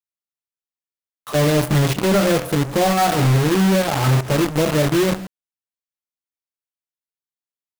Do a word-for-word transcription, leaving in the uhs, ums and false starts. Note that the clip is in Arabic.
خلاص ماشي. ايه رأيك في القاعة اللي هي عن الطريق بره ديت؟